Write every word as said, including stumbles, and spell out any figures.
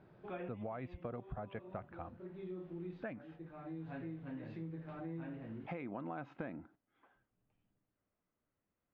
the wise photo project dot com. Thanks. Hey, one last thing.